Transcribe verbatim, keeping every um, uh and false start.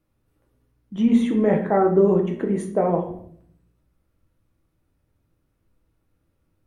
Disse o mercador de cristal.